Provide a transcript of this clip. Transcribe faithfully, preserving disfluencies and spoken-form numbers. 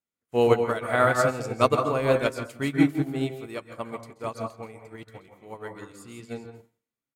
Forward Brett Harrison is another player that's intriguing for me for the upcoming two thousand twenty-three twenty-four regular season.